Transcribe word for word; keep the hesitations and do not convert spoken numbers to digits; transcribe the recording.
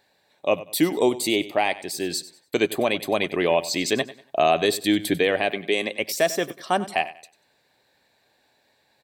of two O T A practices for the twenty twenty-three offseason. Uh, this due to there having been excessive contact